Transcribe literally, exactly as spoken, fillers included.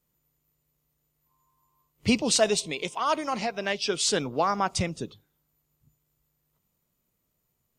People say this to me, if I do not have the nature of sin, why am I tempted?